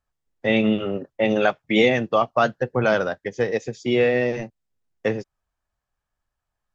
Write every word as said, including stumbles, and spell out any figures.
en, en las pies, en todas partes, pues la verdad es que ese, ese sí es, ese